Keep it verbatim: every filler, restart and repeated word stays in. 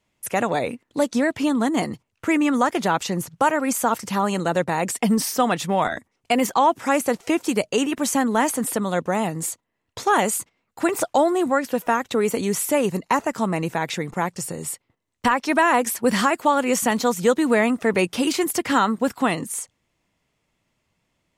getaway, like European linen, premium luggage options, buttery soft Italian leather bags, and so much more. And is all priced at fifty to eighty percent less than similar brands. Plus, Quince only works with factories that use safe and ethical manufacturing practices. Pack your bags with high-quality essentials you'll be wearing for vacations to come with Quince.